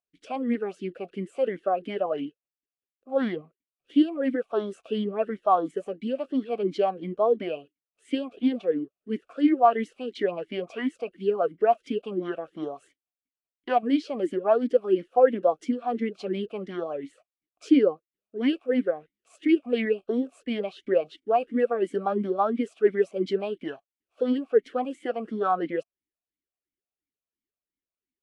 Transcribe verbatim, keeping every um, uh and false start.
ten rivers you could consider for a getaway. three. Cane River Falls Cane River Falls is a beautiful hidden gem in Bulbia, Saint Andrew, with clear waters featuring a fantastic view of breathtaking waterfalls. Admission is a relatively affordable two hundred Jamaican dollars. two. White River, Street Mary, Old Spanish Bridge. White River is among the longest rivers in Jamaica, flowing for twenty-seven kilometers.